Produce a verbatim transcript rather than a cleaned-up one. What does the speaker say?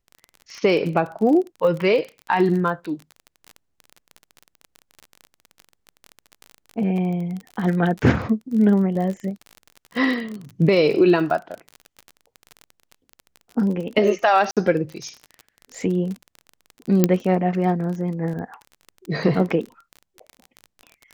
C, Bakú o D, Almatú. Eh, Almatú, no me la sé. D, Ulaanbaatar. Ok, Ese estaba súper difícil. sí, de geografía no sé nada. Ok,